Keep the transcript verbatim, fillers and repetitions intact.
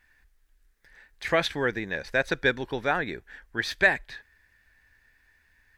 Trustworthiness, that's a biblical value. Respect.